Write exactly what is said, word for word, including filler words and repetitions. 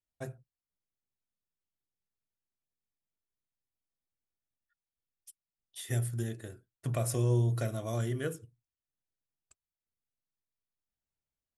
A- Que é fuder, cara. Tu passou o carnaval aí mesmo?